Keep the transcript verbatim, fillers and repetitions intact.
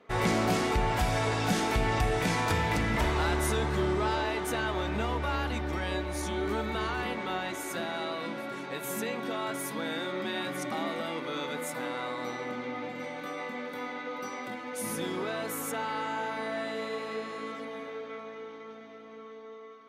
I took a ride down where nobody grins to remind myself it's sink or swim, it's all over the town. Suicide.